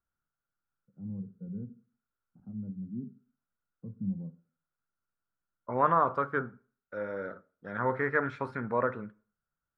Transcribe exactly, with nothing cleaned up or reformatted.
أنور السادات، محمد نجيب، حسني مبارك. هو انا اعتقد آه يعني هو كده كده مش حسني مبارك،